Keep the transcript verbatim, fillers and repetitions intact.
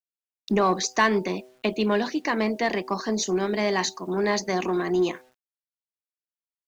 No obstante, etimológicamente recogen su nombre de las comunas de Rumanía.